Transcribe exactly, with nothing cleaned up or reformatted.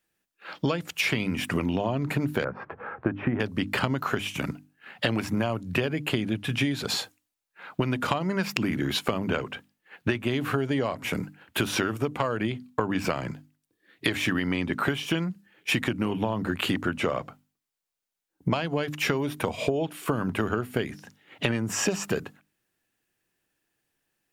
Life changed when Lon confessed that she had become a Christian and was now dedicated to Jesus. When the communist leaders found out, they gave her the option to serve the party or resign. If she remained a Christian, she could no longer keep her job. My wife chose to hold firm to her faith and insisted